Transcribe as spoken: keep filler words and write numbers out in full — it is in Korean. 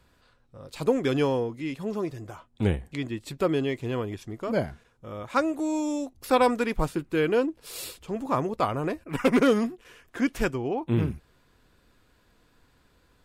어, 자동 면역이 형성이 된다. 네. 이게 이제 집단 면역의 개념 아니겠습니까? 네. 어, 한국 사람들이 봤을 때는 정부가 아무것도 안 하네? 라는 그 태도. 음.